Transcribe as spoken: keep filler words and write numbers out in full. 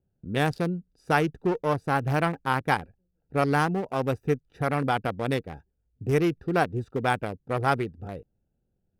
म्यासन साइटको असाधारण आकार र लामो अवस्थित क्षरणबाट बनेका धेरै ठुला ढिस्कोबाट प्रभावित भए।